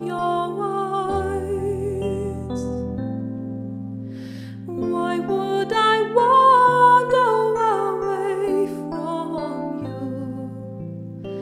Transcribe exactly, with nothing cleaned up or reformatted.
your eyes. Why would I wander away from you?